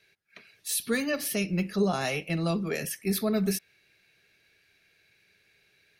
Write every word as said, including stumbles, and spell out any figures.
Spring of Saint Nikolai in Logoisk is one of the